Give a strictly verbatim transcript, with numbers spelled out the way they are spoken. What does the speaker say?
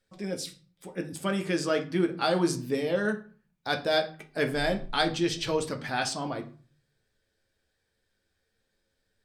something that's it's funny because like, dude, I was there at that event. I just chose to pass on my